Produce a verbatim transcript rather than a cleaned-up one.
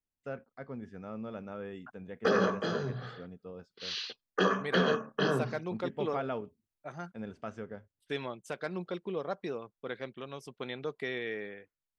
estar acondicionado, ¿no? La nave y tendría que tener esa vegetación y todo eso. Pero... Mira, sacando un, un cálculo... tipo Fallout. Ajá. En el espacio acá. Simón, sacando un cálculo rápido, por ejemplo, ¿no? Suponiendo que